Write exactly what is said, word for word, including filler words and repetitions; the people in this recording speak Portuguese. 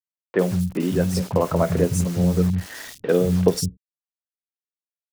ter um filho, assim, colocar uma criança no mundo. Eu tô